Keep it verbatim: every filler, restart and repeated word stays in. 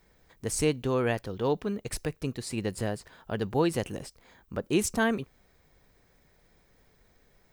The said door rattled open, expecting to see the Zaz or the boys at least, but each time it